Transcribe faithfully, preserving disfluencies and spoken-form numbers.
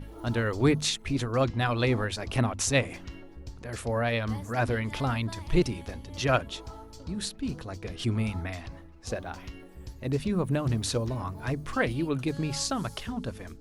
Under which Peter Rugg now labours I cannot say. Therefore I am rather inclined to pity than to judge. You speak like a humane man, said I, and if you have known him so long, I pray you will give me some account of him.